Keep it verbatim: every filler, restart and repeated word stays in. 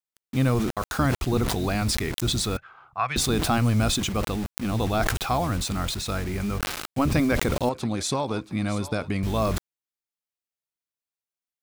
you know, our current political landscape. This is a obviously a timely message about the, you know, the lack of tolerance in our society. And the one thing that could ultimately solve it, you know, is that being love.